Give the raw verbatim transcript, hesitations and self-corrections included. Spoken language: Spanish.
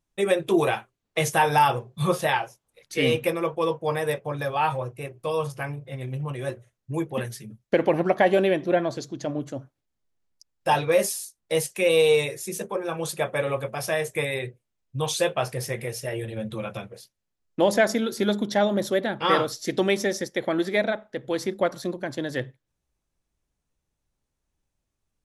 Mi Ventura está al lado. O sea, es Sí. que no lo puedo poner de por debajo, es que todos están en el mismo nivel, muy por encima. Pero por ejemplo, acá Johnny Ventura no se escucha mucho. Tal vez es que sí se pone la música, pero lo que pasa es que no sepas que sé que sea Johnny Ventura, tal vez. No, o sea, sí, lo- sí lo he escuchado, me suena, pero Ah, si tú me dices este Juan Luis Guerra, te puedo decir cuatro o cinco canciones de él.